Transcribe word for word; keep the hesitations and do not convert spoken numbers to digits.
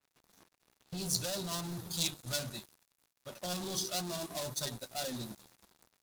He is well known in Cape Verde, but almost unknown outside the island.